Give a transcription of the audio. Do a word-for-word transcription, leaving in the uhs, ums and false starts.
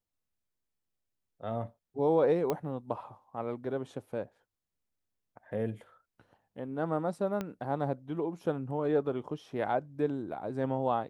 اه. وهو ايه، واحنا نطبعها على الجراب الشفاف. حلو. انما مثلا انا هديله اوبشن ان هو يقدر يخش يعدل زي ما هو